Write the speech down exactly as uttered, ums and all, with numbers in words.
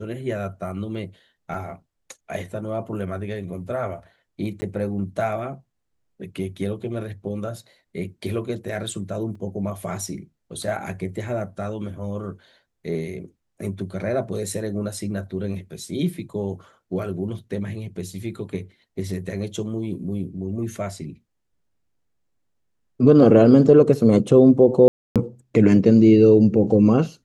y adaptándome a, a esta nueva problemática que encontraba. Y te preguntaba, eh, que quiero que me respondas, eh, qué es lo que te ha resultado un poco más fácil, o sea, a qué te has adaptado mejor eh, en tu carrera, puede ser en una asignatura en específico o algunos temas en específico que, que se te han hecho muy, muy, muy, muy fácil. Bueno, realmente lo que se me ha hecho un poco, que lo he entendido un poco más,